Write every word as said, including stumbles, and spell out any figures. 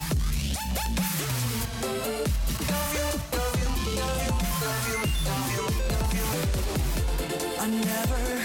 I never